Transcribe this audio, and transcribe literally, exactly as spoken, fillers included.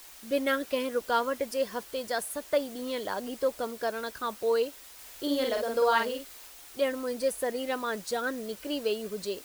बिना कंहिं रुकावट जे हफ़्ते जा सत ई ॾींहं लाॻीतो कम करण खां पोइ ईअं लॻंदो आहे ॼण मुंहिंजे शरीर मां जान निकिरी वेई हुजे।